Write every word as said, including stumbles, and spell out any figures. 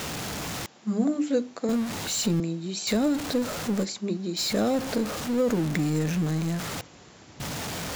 Музыка семидесятых восьмидесятых зарубежная.